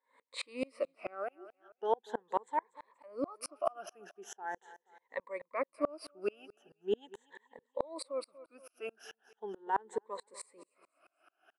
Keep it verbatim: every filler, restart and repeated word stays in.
cheese and herring, bulbs and butter, and lots of other things besides, and bring back to us wheat and meat and all sorts of good things from the lands across the sea.